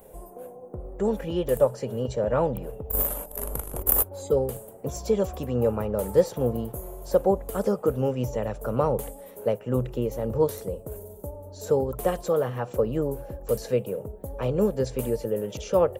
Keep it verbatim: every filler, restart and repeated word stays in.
Don't create a toxic nature around you. So, instead of keeping your mind on this movie, support other good movies that have come out, like Loot Case and Bhosle. So that's all I have for you for this video. I know this video is a little short,